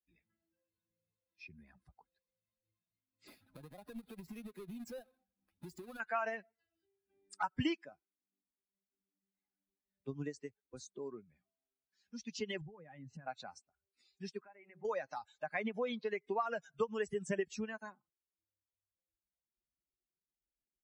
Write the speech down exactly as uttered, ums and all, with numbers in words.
Și nu i-am făcut. O adevărată mărturisire de credință este una care aplică. Domnul este păstorul meu. Nu știu ce nevoie ai în seara aceasta. Nu știu care e nevoia ta. Dacă ai nevoie intelectuală, Domnul este înțelepciunea ta.